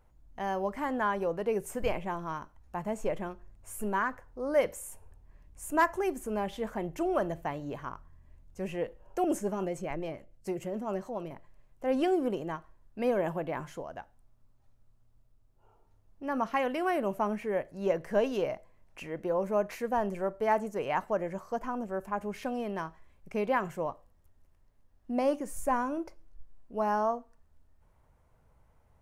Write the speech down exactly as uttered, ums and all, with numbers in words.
呃，我看呢有的这个词典上哈，把它写成 smack lips。smack lips 呢是很中文的翻译哈，就是动词放在前面，嘴唇放在后面。但是英语里呢，没有人会这样说的。那么还有另外一种方式，也可以指，比如说吃饭的时候吧唧嘴呀，或者是喝汤的时候发出声音呢，也可以这样说 ：make sound while